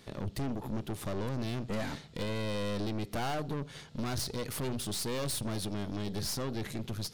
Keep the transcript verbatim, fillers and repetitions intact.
o tempo, como tu falou, né? É. É limitado, mas é, foi um sucesso, mais uma, uma edição do quinto Festival